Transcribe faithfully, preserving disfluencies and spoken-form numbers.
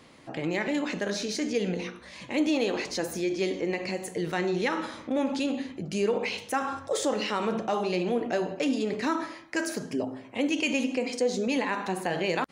يعني غير واحد الرشيشه ديال الملحه. عندي هنا واحد الشاصيه ديال نكهه الفانيليا، ممكن ديروا حتى قشور الحامض او الليمون او اي نكهه كتفضلوا. عندي كذلك كنحتاج ملعقه صغيره